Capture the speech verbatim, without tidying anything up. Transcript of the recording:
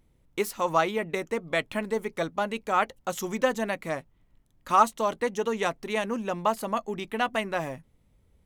ਇਸ ਹਵਾਈ ਅੱਡੇ 'ਤੇ ਬੈਠਣ ਦੇ ਵਿਕਲਪਾਂ ਦੀ ਘਾਟ ਅਸੁਵਿਧਾਜਨਕ ਹੈ, ਖ਼ਾਸ ਤੌਰ 'ਤੇ ਜਦੋਂ ਯਾਤਰੀਆਂ ਨੂੰ ਲੰਬਾ ਸਮਾਂ ਉਡੀਕਣਾ ਪੈਂਦਾ ਹੈ।